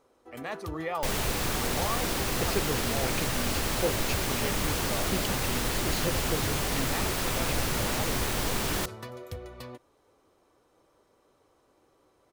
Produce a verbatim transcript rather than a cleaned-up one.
And that's a reality. Why? It's a normal coach.